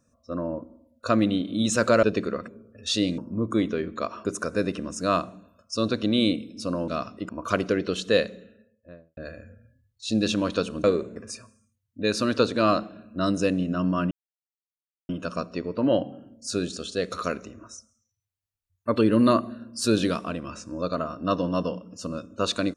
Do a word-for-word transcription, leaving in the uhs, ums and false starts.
その神にイーサから出てくるわけ。シーン、報いというか、いくつか出てきますが、その時に、そのが、まあ、刈り取りとして、えー、死んでしまう人たちもいるわけですよ。で、その人たちが何千人何万人いたかっていうことも数字として書かれています。あといろんな数字があります。もうだから、などなど、その確かに